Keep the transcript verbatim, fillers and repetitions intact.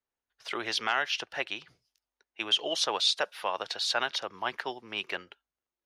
Through his marriage to Peggy, he was also a stepfather to Senator Michael Meighen.